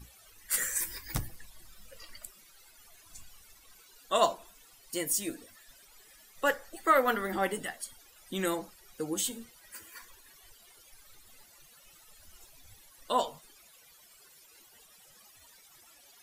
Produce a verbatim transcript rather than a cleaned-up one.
Oh, didn't see you there. But you're probably wondering how I did that. You know, the whooshing. Oh.